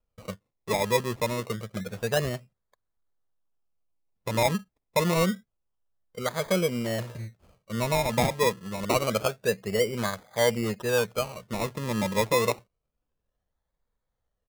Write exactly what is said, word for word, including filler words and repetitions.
في إعدادي وثانوي كنت في مدرسة تانية. تمام. فالمهم اللي حصل إن إن أنا بعد يعني بعد ما دخلت ابتدائي مع أصحابي وكده بتاع اتنقلت من المدرسة ورحت